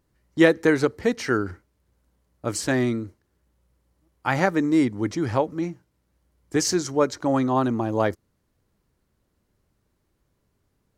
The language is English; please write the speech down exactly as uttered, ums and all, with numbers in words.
Yet there's a picture of saying, I have a need. Would you help me? This is what's going on in my life.